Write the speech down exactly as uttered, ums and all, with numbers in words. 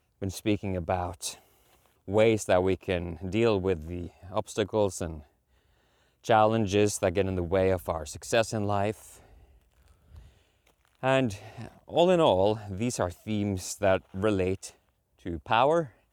been speaking about ways that we can deal with the obstacles and challenges that get in the way of our success in life. And all in all, these are themes that relate to power